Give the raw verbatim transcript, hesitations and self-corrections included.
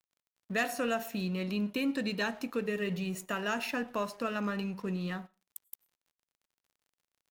Verso la fine l'intento didattico del regista lascia il posto alla malinconia.